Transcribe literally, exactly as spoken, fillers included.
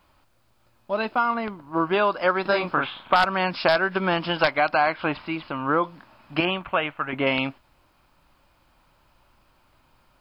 Well, they finally revealed everything for Spider-Man Shattered Dimensions. I got to actually see some real gameplay for the game.